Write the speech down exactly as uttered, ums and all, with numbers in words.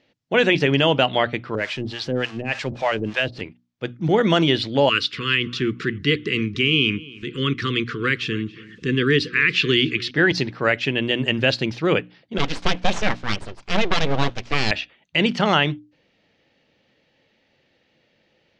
One of the things that we know about market corrections is they're a natural part of investing. But more money is lost trying to predict and game the oncoming correction than there is actually experiencing the correction and then investing through it. You know, just like this here, for instance. Anybody would like the cash anytime